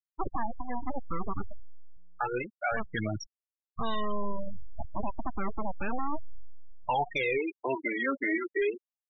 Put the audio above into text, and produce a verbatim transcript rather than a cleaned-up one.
A ver, a ver, ¿qué más? Ok, ok, ok, ok.